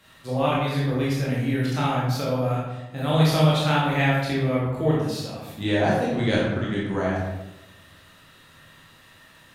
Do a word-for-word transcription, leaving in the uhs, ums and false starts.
There's a lot of music released in a year's time, so, uh, and only so much time we have to uh, record this stuff. Yeah, I think we got a pretty good grasp